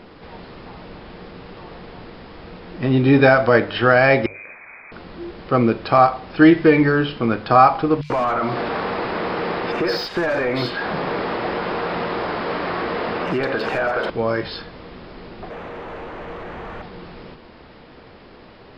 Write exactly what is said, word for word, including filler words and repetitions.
And you do that by dragging from the top, three fingers from the top to the bottom. Hit settings. You have to tap it twice.